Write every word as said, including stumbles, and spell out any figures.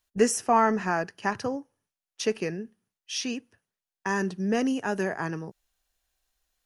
This farm had cattle, chicken, sheep, and many other animals.